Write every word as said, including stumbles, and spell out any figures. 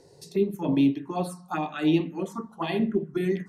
for me, because uh, I am also trying to build